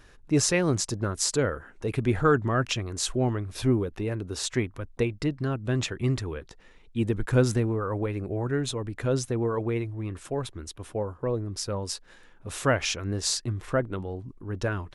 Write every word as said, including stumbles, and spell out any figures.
The assailants did not stir. They could be heard marching and swarming through at the end of the street, but they did not venture into it, either because they were awaiting orders or because they were awaiting reinforcements before hurling themselves afresh on this impregnable redoubt.